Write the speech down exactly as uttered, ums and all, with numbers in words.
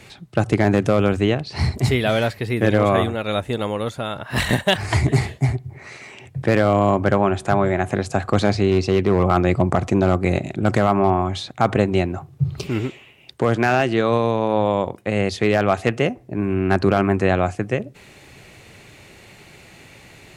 prácticamente todos los días. Sí, la verdad es que sí, pero... tenemos ahí una relación amorosa. pero, pero bueno, está muy bien hacer estas cosas y seguir divulgando y compartiendo lo que, lo que vamos aprendiendo. Uh-huh. Pues nada, yo eh, soy de Albacete, naturalmente de Albacete.